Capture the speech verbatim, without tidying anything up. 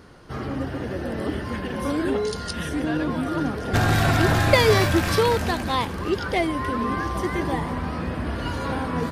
いち体だけ超高い。いち体だけめっちゃ高い。